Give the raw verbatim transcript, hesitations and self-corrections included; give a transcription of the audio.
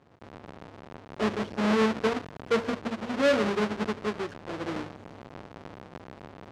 El regimiento fue subdividido en dos grupos de escuadrones.